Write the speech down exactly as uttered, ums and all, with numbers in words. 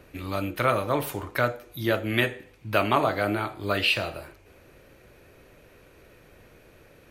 l'entrada del forcat i admet de mala gana l'aixada.